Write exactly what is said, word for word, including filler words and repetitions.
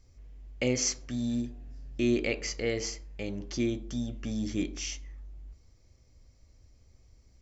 S P A X S and K T P H